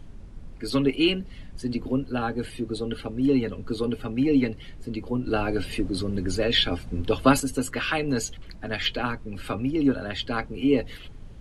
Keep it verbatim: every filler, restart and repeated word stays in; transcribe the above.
Gesunde Ehen sind die Grundlage für gesunde Familien und gesunde Familien sind die Grundlage für gesunde Gesellschaften. Doch was ist das Geheimnis einer starken Familie und einer starken Ehe?